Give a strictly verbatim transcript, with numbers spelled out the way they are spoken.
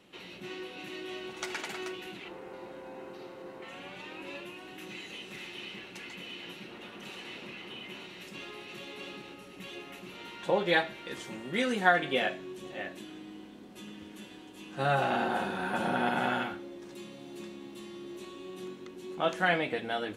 Told ya, it's really hard to get. Uh, I'll try and make another